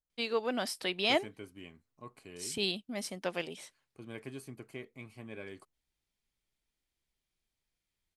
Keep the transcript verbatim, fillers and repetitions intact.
Digo, bueno, estoy ¿Te bien. sientes bien? Ok. Sí, me siento feliz. Pues mira que yo siento que en general el